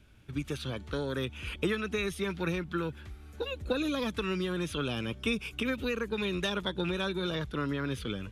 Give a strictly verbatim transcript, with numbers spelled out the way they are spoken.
viste esos actores, ellos no te decían, por ejemplo, ¿cuál es la gastronomía venezolana? ¿Qué, qué me puedes recomendar para comer algo de la gastronomía venezolana?